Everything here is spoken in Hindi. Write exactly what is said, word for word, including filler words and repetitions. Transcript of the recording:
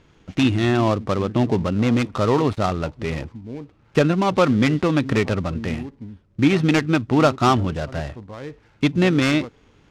हैं और पर्वतों को बनने में करोड़ों साल लगते हैं। चंद्रमा पर मिनटों में क्रेटर बनते हैं, बीस मिनट में पूरा काम हो जाता है। इतने में